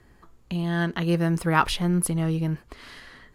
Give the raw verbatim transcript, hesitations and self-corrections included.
And I gave them three options. You know, you can